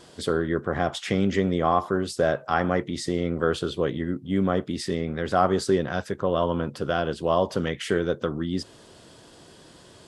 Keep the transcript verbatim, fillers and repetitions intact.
or you're perhaps changing the offers that I might be seeing versus what you you might be seeing. There's obviously an ethical element to that as well, to make sure that the reason